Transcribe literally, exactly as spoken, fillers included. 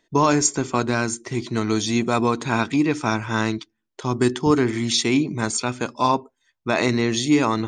با استفاده از تکنولوژی و با تغییر فرهنگ تا به طور ریشه‌ای مصرف آب و انرژی آنها